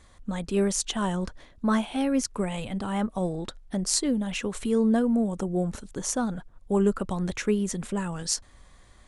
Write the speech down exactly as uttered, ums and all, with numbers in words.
My dearest child, my hair is grey and I am old, and soon I shall feel no more the warmth of the sun, or look upon the trees and flowers.